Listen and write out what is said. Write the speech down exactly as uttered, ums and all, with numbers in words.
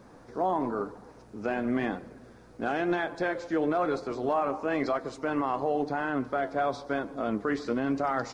stronger than men. Now in that text you'll notice there's a lot of things. I could spend my whole time, in fact Hal spent and preached an entire